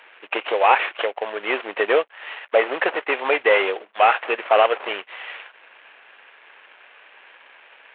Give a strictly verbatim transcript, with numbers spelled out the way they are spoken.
do que, que eu acho que é o comunismo, entendeu? Mas nunca você teve uma ideia. O Marx, ele falava assim,